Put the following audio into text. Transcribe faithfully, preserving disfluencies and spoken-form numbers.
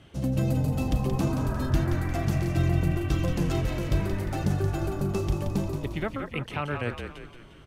If you've ever encountered a